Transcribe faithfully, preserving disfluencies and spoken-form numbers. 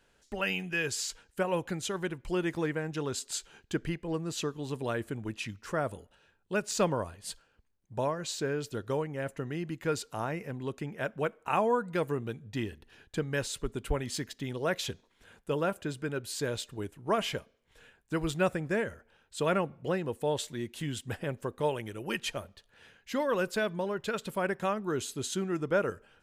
Explain this, fellow conservative political evangelists, to people in the circles of life in which you travel. Let's summarize. Barr says they're going after me because I am looking at what our government did to mess with the twenty sixteen election. The left has been obsessed with Russia. There was nothing there, so I don't blame a falsely accused man for calling it a witch hunt. Sure, let's have Mueller testify to Congress. The sooner the better.